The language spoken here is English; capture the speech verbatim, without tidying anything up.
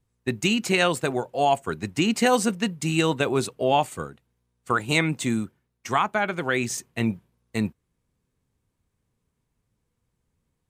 the details that were offered, the details of the deal that was offered for him to drop out of the race and and